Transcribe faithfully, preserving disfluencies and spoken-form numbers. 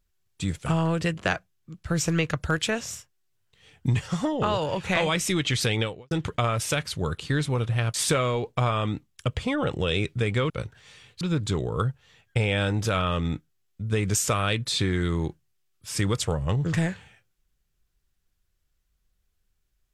do you think? Oh, did that person make a purchase? No. Oh, okay. Oh, I see what you're saying. No, it wasn't uh, sex work. Here's what had happened. So um, apparently they go to the door and um, they decide to see what's wrong. Okay.